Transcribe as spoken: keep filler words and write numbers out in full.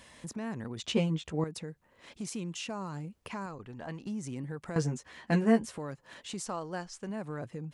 His manner was changed towards her. He seemed shy, cowed, and uneasy in her presence, and thenceforth she saw less than ever of him,